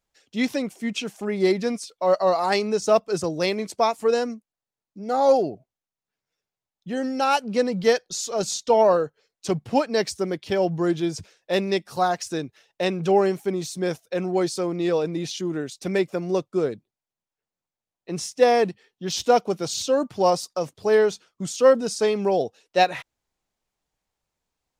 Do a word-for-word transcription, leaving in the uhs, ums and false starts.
Do you think future free agents are, are eyeing this up as a landing spot for them? No. You're not going to get a star to put next to Mikal Bridges and Nick Claxton and Dorian Finney-Smith and Royce O'Neal and these shooters to make them look good. Instead, you're stuck with a surplus of players who serve the same role, that